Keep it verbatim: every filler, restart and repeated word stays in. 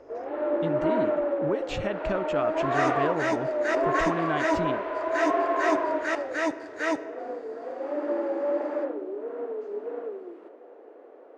Indeed. Which head coach options are available for twenty nineteen?